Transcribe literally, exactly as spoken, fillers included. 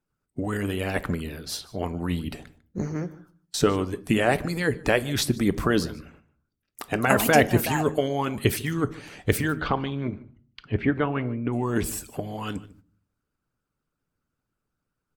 where the Acme is on Reed. Mm-hmm. So the, the Acme there, that used to be a prison. And matter of oh, fact, if that. you're on, if you're, if you're coming, if you're going north on